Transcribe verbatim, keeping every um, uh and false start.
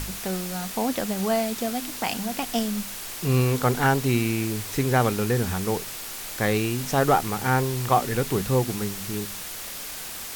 từ phố trở về quê chơi với các bạn, với các em. Ừ, còn An thì sinh ra và lớn lên ở Hà Nội. Cái giai đoạn mà An gọi đấy là tuổi thơ của mình thì